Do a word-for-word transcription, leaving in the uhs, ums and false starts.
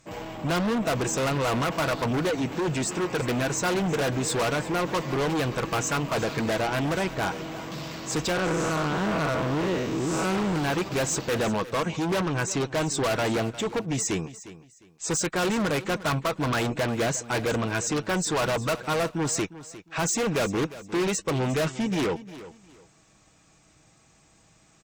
Namun tak berselang lama para pemuda itu justru terdengar saling beradu suara knalpot brom yang terpasang pada kendaraan mereka. Secara saling menarik gas sepeda motor hingga menghasilkan suara yang cukup bising. Sesekali mereka tampak memainkan gas agar menghasilkan suara bak alat musik. Hasil gabut, tulis pengunggah video.